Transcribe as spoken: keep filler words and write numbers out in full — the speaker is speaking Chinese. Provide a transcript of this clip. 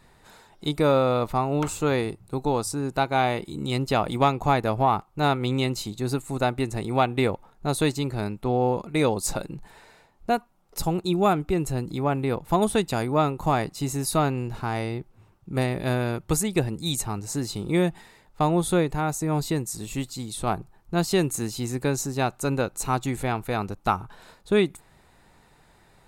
一个房屋税如果是大概年缴一万块的话，那明年起就是负担变成一万六，那税金可能多六成。那从一万变成一万六，房屋税缴一万块，其实算还没呃不是一个很异常的事情，因为房屋税它是用现值去计算，那现值其实跟市价真的差距非常非常的大，所以